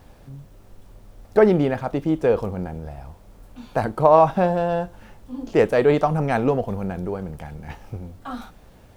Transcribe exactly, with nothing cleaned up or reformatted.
ก็ยินดีนะครับที่พี่เจอคนคนนั้นแล้วแต่ก็เสียใจด้วยที่ต้องทำงานร่วมกับคนคนนั้นด้วยเหมือนกันนะ